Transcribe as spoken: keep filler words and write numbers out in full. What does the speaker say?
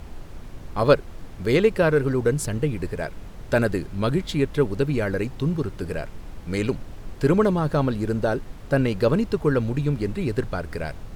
அவர் வேலைக்காரர்களுடன் சண்டையிடுகிறார், தனது மகிழ்ச்சியற்ற உதவியாளரை துன்புறுத்துகிறார், மேலும் திருமணமாகாமல் இருந்தால் தன்னை கவனித்துக் கொள்ள முடியும் என்று எதிர்பார்க்கிறார்.